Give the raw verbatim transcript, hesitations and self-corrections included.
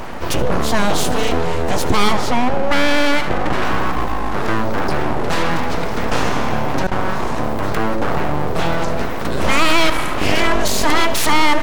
So sweet, it's passing by. Life in the sunshine,